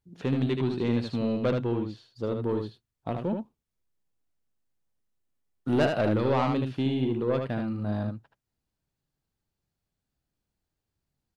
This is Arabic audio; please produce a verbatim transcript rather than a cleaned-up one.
فيلم ليه جزئين اسمه باد بويز، ذا باد بويز، عارفه؟ لا، اللي هو عامل فيه اللي هو كان